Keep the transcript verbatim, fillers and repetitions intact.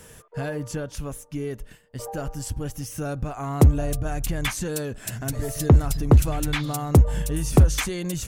Hey Judge, was geht? Ich dachte, ich sprech dich selber an. Lay back and chill, ein bisschen nach den Qualen, Mann. Ich versteh nicht,